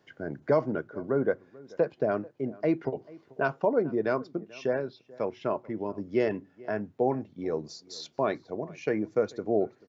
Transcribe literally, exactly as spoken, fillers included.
Japan Governor Kuroda steps down in April. Now, following the announcement, shares fell sharply while the yen and bond yields spiked. I want to show you, first of all,